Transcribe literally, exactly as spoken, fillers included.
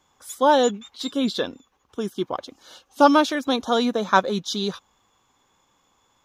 Sledge-ication. Please keep watching. Some mushers might tell you they have a G